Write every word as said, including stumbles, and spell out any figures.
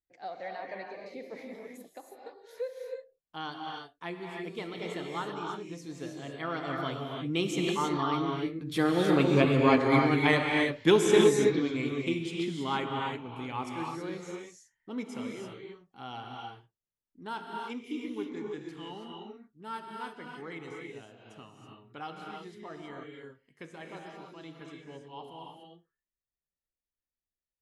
oh, they're not going to give it to you for your motorcycle. Uh, I was, again, like I said, a lot of these, this was a, an era of like nascent online journalism, like you had the Roger Ebert. I have, I have Bill Simmons is doing a page two live with the Oscars joys. Let me tell you, uh, not in keeping with the, the tone, not not the greatest uh, tone, but I'll just read this part here because I thought this was funny because it's both awful